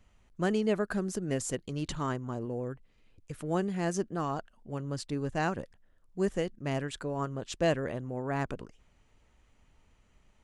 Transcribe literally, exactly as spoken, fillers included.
Money never comes amiss at any time, my lord. If one has it not, one must do without it. With it, matters go on much better and more rapidly.